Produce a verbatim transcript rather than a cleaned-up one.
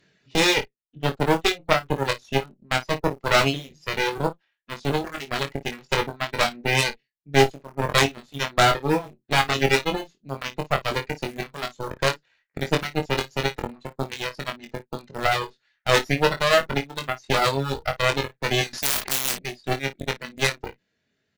que yo creo que en cuanto a relación masa corporal y cerebro, nosotros somos animales que tienen un cerebro más grande de su propio reino. Sin embargo, la mayoría de los momentos fatales que se viven con las orcas precisamente suelen ser, entre muchas comillas, en ambientes controlados. A veces, bueno, acaba aprendiendo demasiado a través de la experiencia eh, de estudio independiente.